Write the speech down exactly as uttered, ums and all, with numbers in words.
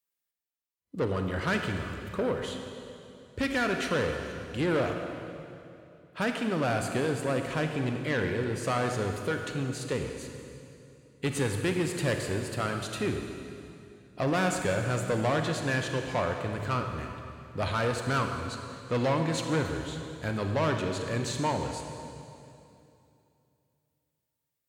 The one you're hiking on, of course. Pick out a trail. Gear up. Hiking Alaska is like hiking an area the size of thirteen states. It's as big as Texas times two. Alaska has the largest national park in the continent, the highest mountains, the longest rivers, and the largest and smallest.